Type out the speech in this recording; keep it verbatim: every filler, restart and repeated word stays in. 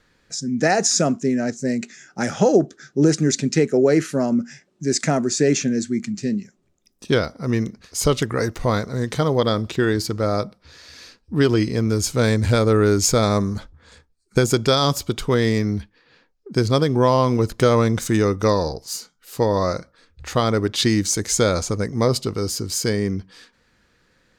And that's something I think, I hope listeners can take away from this conversation as we continue. Yeah, I mean, such a great point. I mean, kind of what I'm curious about really in this vein, Heather, is um, there's a dance between, there's nothing wrong with going for your goals, for trying to achieve success. I think most of us have seen